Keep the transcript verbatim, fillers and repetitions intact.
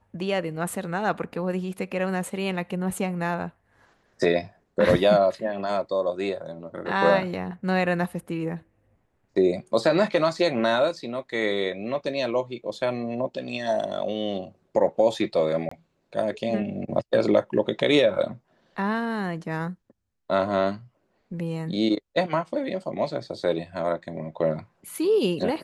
día de no hacer nada, porque vos dijiste que era una serie en la que no hacían nada. Sí, pero ya hacían nada todos los días, eh, no creo que Ah, pueda. ya, no era una festividad. Sí, o sea, no es que no hacían nada, sino que no tenía lógica, o sea, no tenía un propósito, digamos. Cada Mm. quien hacía la- lo que quería, digamos. Ah, ya, Ajá. bien. Y es más, fue bien famosa esa serie, ahora que me acuerdo. Sí, Sí. la he